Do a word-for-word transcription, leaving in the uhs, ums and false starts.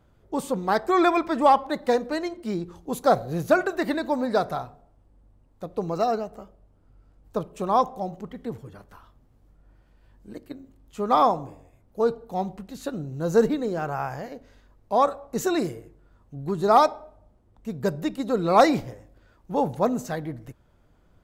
उस micro level पे जो आपने कैंपेनिंग की उसका रिजल्ट देखने को मिल जाता, तब तो मज़ा आ जाता, तब चुनाव कॉम्पिटिटिव हो जाता। लेकिन चुनाव में कोई कंपटीशन नज़र ही नहीं आ रहा है, और इसलिए गुजरात की गद्दी की जो लड़ाई है वो वन साइडेड दिख